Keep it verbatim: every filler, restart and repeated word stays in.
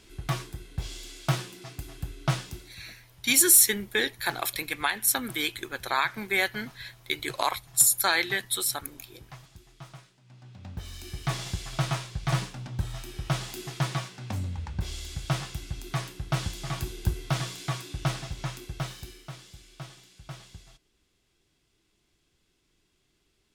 Dieses Sinnbild kann auf den gemeinsamen Weg übertragen werden, den die Ortsteile zusammengehen.